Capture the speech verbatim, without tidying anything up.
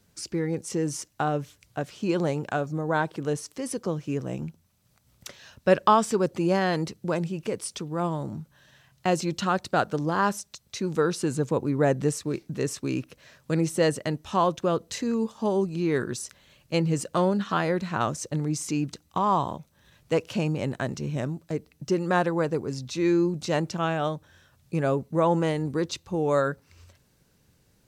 experiences of, of healing, of miraculous physical healing. But also at the end, when he gets to Rome, as you talked about the last two verses of what we read this week, this week, when he says, and Paul dwelt two whole years in his own hired house and received all that came in unto him. It didn't matter whether it was Jew, Gentile, you know, Roman, rich, poor.